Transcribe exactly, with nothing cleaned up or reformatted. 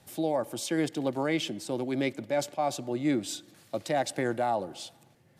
floor for serious deliberation so that we make the best possible use of taxpayer dollars.